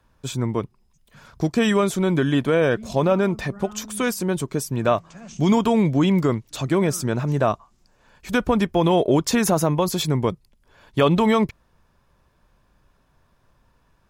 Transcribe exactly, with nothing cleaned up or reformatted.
주시는 분. 국회의원 수는 늘리되 권한은 대폭 축소했으면 좋겠습니다. 무노동 무임금 적용했으면 합니다. 휴대폰 뒷번호 오칠사삼 번 쓰시는 분. 연동형